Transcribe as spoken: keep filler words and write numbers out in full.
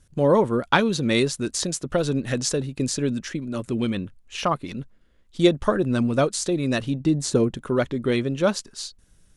Moreover, I was amazed that since the president had said he considered the treatment of the women shocking, he had pardoned them without stating that he did so to correct a grave injustice.